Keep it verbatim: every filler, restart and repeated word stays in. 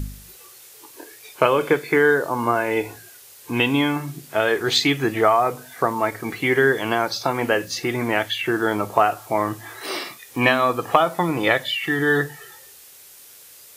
If I look up here on my menu, uh, it received the job from my computer, and now it's telling me that it's heating the extruder and the platform. Now the platform and the extruder,